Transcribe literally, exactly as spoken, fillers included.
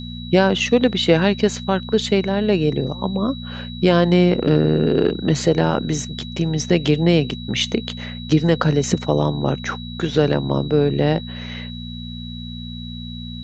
Ya şöyle bir şey, herkes farklı şeylerle geliyor ama yani e, mesela biz gittiğimizde Girne'ye gitmiştik. Girne Kalesi falan var. Çok güzel ama böyle